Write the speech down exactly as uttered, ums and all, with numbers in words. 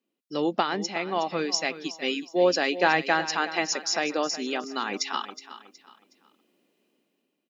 老闆請我去石硤尾窩仔街間餐廳食西多士飲奶茶。